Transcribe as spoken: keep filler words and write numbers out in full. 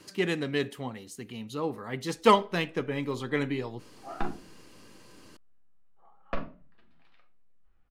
get in the mid twenties, the game's over. I just don't think the Bengals are going to be able to.